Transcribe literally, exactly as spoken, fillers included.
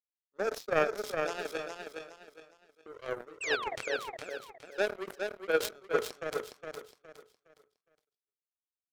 Let's uh, dive in to our weekly confession. Then we then confess.